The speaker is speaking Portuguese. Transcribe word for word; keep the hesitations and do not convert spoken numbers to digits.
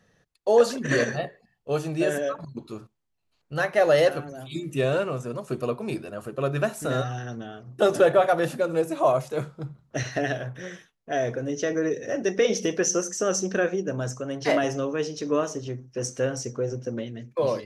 Hoje em dia, né? Hoje em dia, eu sou É, adulto. Naquela época, ah, com não. vinte anos, eu não fui pela comida, né? Eu fui pela diversão. Não, não. Tanto é que eu É. acabei ficando nesse hostel. É, quando a gente é, guri- é, depende, tem pessoas que são assim pra vida, mas quando a gente é É, mais novo, a gente gosta de festança e coisa também, né? foi.